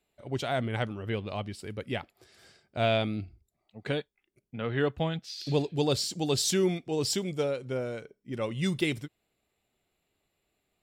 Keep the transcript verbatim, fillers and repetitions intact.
which I, I mean I haven't revealed it obviously, but yeah. Um, okay. No hero points. We'll we'll we'll assume we'll assume the the you know you gave the